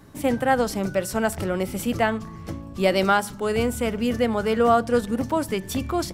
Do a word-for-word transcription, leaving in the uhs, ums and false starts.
centrados en personas que lo necesitan y además pueden servir de modelo a otros grupos de chicos